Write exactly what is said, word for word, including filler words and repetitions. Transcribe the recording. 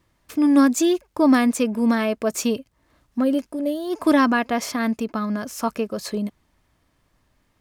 आफ्नो नजिकको मान्छे गुमाएपछि मैले कुनै कुराबाट शान्ति पाउन सकेको छुइनँ।